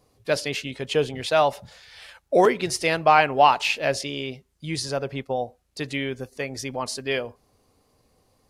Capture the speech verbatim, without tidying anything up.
destination you could have chosen yourself, or you can stand by and watch as he uses other people to do the things he wants to do.